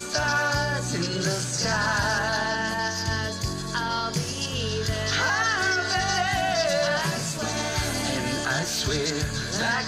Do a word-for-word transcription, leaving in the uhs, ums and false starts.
Stars in the skies, I'll be there. I'll be there. I swear, and I swear, like